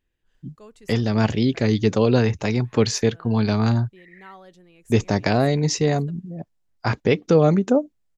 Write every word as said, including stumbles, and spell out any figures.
es la más rica y que todos la destaquen por ser como la más destacada en ese am- aspecto o ámbito,